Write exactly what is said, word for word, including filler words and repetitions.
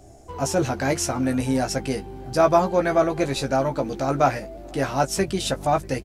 असल हकायक सामने नहीं आ सके। जाँ बाहक होने वालों के रिश्तेदारों का मुतालबा है कि हादसे की शफाफ